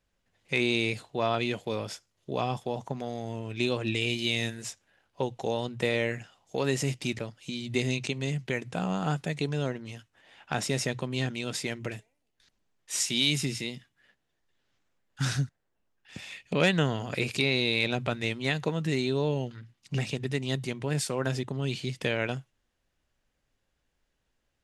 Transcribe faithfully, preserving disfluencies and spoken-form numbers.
Eh, jugaba videojuegos. Jugaba juegos como League of Legends o Counter, juegos de ese estilo. Y desde que me despertaba hasta que me dormía. Así hacía con mis amigos siempre. Sí, sí, sí. Bueno, es que en la pandemia, como te digo, la gente tenía tiempo de sobra, así como dijiste, ¿verdad?